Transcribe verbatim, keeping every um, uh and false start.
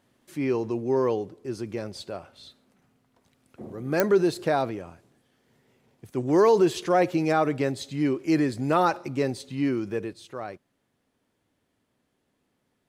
feel the world is against us. Remember this caveat. If the world is striking out against you, it is not against you that it strikes.